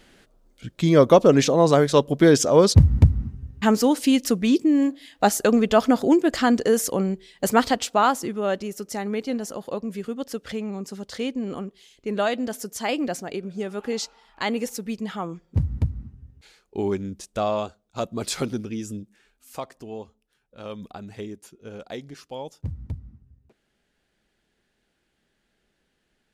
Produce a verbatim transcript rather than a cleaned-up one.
Ging, gab ja nicht anders, habe ich gesagt, probiere ich es aus. Wir haben so viel zu bieten, was irgendwie doch noch unbekannt ist und es macht halt Spaß, über die sozialen Medien das auch irgendwie rüberzubringen und zu vertreten und den Leuten das zu zeigen, dass wir eben hier wirklich einiges zu bieten haben. Und da hat man schon einen riesen Faktor ähm, an Hate äh, eingespart.